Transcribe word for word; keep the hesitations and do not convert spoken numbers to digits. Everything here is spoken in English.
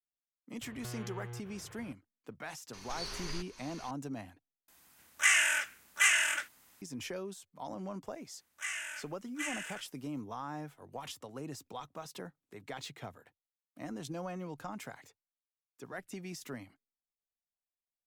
Introducing DirecTV Stream, the best of live T V and on-demand. And shows all in one place. So whether you want to catch the game live or watch the latest blockbuster, they've got you covered. And there's no annual contract. DirecTV Stream.